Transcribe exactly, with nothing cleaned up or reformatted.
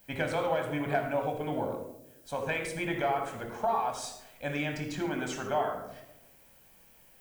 because otherwise we would have no hope in the world. So thanks be to God for the cross and the empty tomb in this regard.